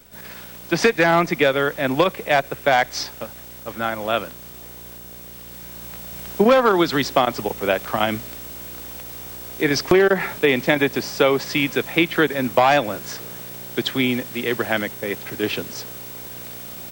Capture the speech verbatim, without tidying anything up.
to sit down together and look at the facts of nine eleven. Whoever was responsible for that crime, it is clear they intended to sow seeds of hatred and violence between the Abrahamic faith traditions.